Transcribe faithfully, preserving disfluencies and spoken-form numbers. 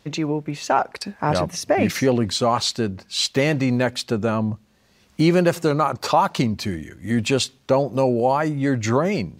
You will be sucked out yeah, of the space. You feel exhausted standing next to them, even if they're not talking to you. You just don't know why you're drained.